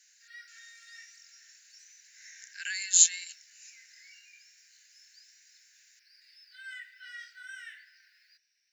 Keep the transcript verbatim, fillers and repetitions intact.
Рыжий.